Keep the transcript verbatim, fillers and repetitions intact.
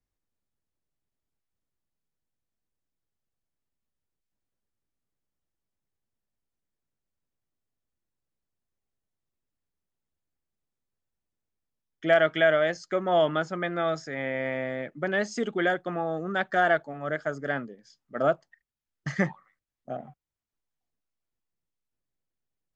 Claro, claro, es como más o menos, eh, bueno, es circular como una cara con orejas grandes, ¿verdad? Ah,